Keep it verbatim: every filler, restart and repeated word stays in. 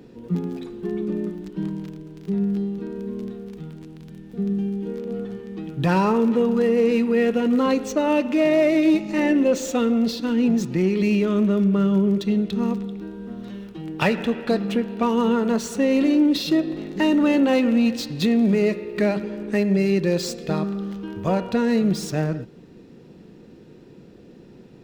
Down the way where the nights are gay and the sun shines daily on the mountain top, I took a trip on a sailing ship, and when I reached Jamaica I made a stop, but I'm sad